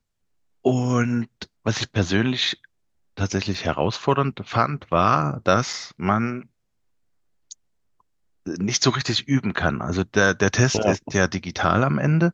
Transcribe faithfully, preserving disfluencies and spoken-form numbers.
Und was ich persönlich tatsächlich herausfordernd fand, war, dass man nicht so richtig üben kann. Also der, der Test Ja, ist ja digital am Ende